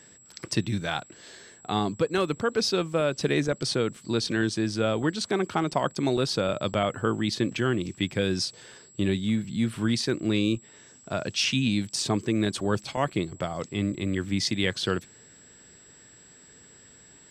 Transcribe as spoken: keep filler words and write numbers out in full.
to do that. Um, but no, the purpose of uh, today's episode, listeners, is uh, we're just going to kind of talk to Melissa about her recent journey, because, you know, you've you've recently uh, achieved something that's worth talking about in, in your V C D X certification.